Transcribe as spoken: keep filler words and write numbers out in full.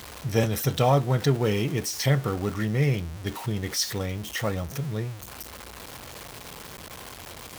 Then if the dog went away, its temper would remain, the queen exclaimed triumphantly.